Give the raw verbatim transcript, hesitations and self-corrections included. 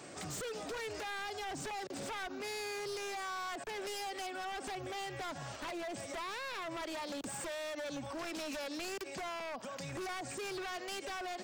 cincuenta años en familia. Se viene el nuevo segmento. Ahí está María Lice del Cuy Miguelito, la Silvanita Benítez.